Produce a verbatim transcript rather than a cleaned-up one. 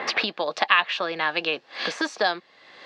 people to actually navigate the system.